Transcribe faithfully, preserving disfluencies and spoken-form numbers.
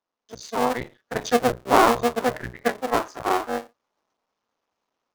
Sassari riceve applauso dalla critica internazionale.